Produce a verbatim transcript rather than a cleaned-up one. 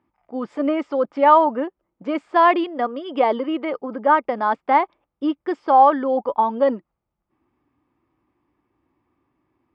कुसने सोचेआ होग जे साढ़ी नमीं गैलरी दे उद्घाटन आस्तै इक सौ लोक औङन?